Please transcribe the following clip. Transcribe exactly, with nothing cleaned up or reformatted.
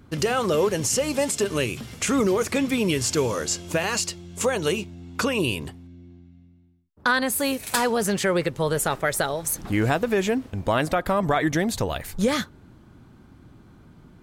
Download and save instantly. True North Convenience Stores. Fast, friendly, clean. Honestly, I wasn't sure we could pull this off ourselves. You had the vision, and Blinds dot com brought your dreams to life. Yeah.